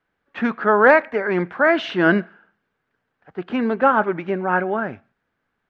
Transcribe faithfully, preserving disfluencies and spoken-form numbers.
to correct their impression that the kingdom of God would begin right away.